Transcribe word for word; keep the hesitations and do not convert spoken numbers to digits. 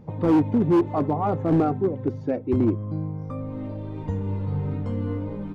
أعطيته أضعاف ما أعطي السائلين.